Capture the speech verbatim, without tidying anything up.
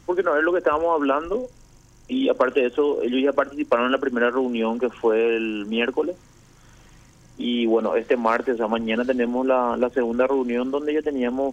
Porque no es lo que estábamos hablando, y aparte de eso, ellos ya participaron en la primera reunión que fue el miércoles, y bueno, este martes, o sea, mañana tenemos la, la segunda reunión donde ya teníamos